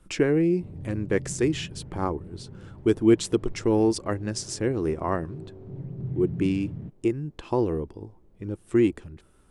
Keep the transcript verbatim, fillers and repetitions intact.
arbitrary and vexatious powers with which the patrols are necessarily armed would be intolerable in a free country.